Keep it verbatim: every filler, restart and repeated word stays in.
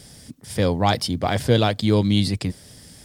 feel right to you, but I feel like your music is